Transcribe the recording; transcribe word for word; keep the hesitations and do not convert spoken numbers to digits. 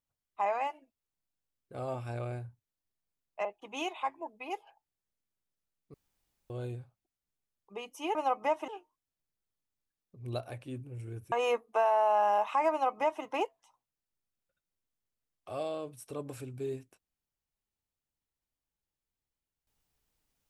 حيوان. اه حيوان. آه، كبير، حجمه كبير. صغير. بيطير، بنربيها في ال- لا اكيد مش بيطير. طيب، آه، حاجة بنربيها في البيت. اه بتتربى في البيت.